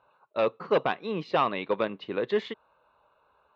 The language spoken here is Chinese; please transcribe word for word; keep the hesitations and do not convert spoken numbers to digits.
呃刻板印象的一个问题了，这是